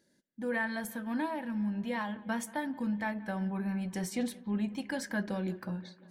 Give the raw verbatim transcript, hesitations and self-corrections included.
Durant la Segona Guerra Mundial va estar en contacte amb organitzacions polítiques catòliques.